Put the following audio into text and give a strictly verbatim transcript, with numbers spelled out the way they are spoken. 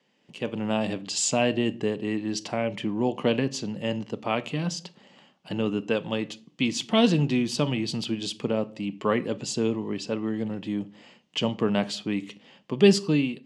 Kevin and I have decided that it is time to roll credits and end the podcast. I know that that might be surprising to some of you since we just put out the Bright episode where we said we were going to do Jumper next week. But basically,